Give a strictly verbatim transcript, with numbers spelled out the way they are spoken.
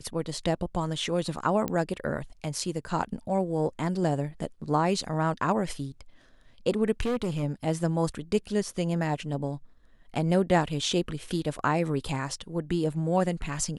were to step upon the shores of our rugged earth and see the cotton or wool and leather that lies around our feet, it would appear to him as the most ridiculous thing imaginable, and no doubt his shapely feet of ivory cast would be of more than passing